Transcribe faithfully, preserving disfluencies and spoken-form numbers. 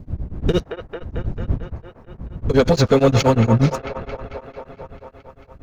Au Japon, c'est vraiment différent du monde.